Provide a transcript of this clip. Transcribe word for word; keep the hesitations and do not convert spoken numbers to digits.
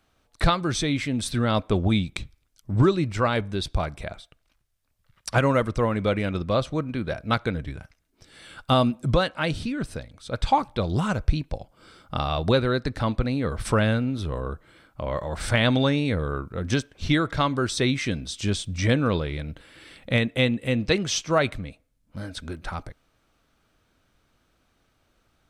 conversations throughout the week really drive this podcast. I don't ever throw anybody under the bus. Wouldn't do that. Not going to do that. Um, but I hear things. I talk to a lot of people, uh, whether at the company or friends or or, or family or, or just hear conversations just generally. And, and, and, and things strike me. That's a good topic.